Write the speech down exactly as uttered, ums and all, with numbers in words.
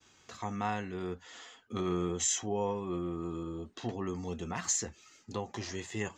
mal euh, euh, soit euh, pour le mois de mars. Donc je vais faire